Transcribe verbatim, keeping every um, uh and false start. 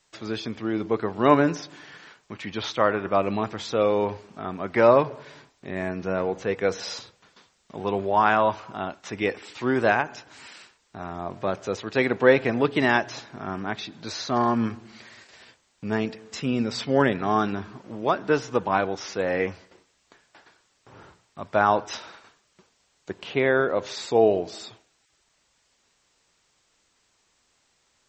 Exposition through the book of Romans, which we just started about a month or so um, ago, and uh, will take us a little while uh, to get through that. Uh, but uh, so we're taking a break and looking at um, actually just Psalm nineteen this morning on what does the Bible say about the care of souls.